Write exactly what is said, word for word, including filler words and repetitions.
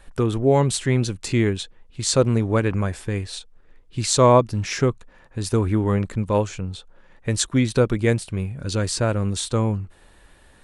those warm streams of tears, he suddenly wetted my face. He sobbed and shook as though he were in convulsions, and squeezed up against me as I sat on the stone.